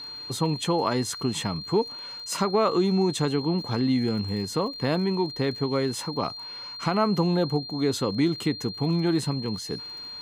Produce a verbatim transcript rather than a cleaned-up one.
성초 아이스쿨 샴푸, 사과 의무자조금 관리위원회에서 대한민국 대표과일 사과, 하남 동네 복국에서 밀키트 복요리 삼 종 세트,